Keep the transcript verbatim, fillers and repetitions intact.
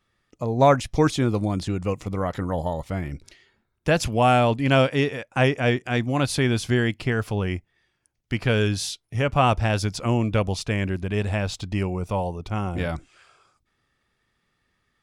a large portion of the ones who would vote for the Rock and Roll Hall of Fame. That's wild. You know, it, I, I, I want to say this very carefully because hip-hop has its own double standard that it has to deal with all the time. Yeah.